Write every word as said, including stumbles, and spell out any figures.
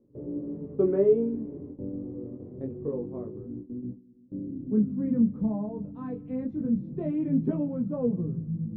the Maine, and Pearl Harbor. When freedom called, I answered and stayed until it was over.